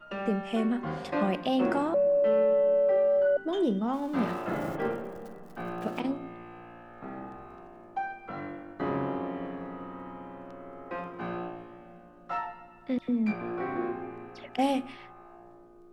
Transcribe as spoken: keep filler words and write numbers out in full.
Tìm thêm á, Hội An có món gì ngon không nhỉ? Đồ ăn. Ừ. Ê,